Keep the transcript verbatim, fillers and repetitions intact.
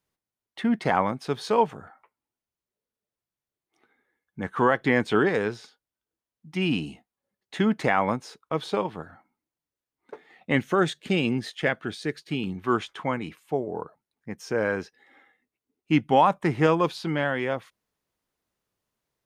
two talents of silver? And the correct answer is D, two talents of silver. In First Kings chapter sixteen, verse twenty-four, it says, he bought the hill of Samaria